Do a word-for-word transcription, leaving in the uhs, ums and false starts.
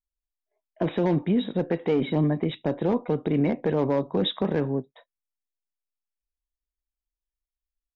El segon pis repeteix el mateix patró que el primer però el balcó és corregut.